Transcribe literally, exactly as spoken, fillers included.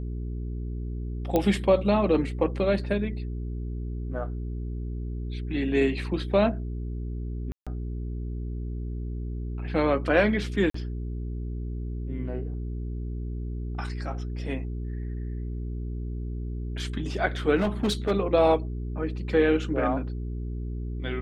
Profisportler oder im Sportbereich tätig? Ja. Spiele ich Fußball? Hab ich mal bei Bayern gespielt? Nee. Ach krass, okay. Spiele ich aktuell noch Fußball oder habe ich die Karriere schon Ja. beendet? Nee,